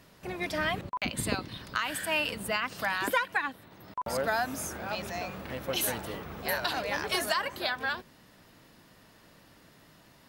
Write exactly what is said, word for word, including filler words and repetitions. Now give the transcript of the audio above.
Of your time? Okay, so I say Zach Braff. Zach Braff! Scrubs, amazing. twenty-four straight date. Yeah. Oh yeah. Is that a camera?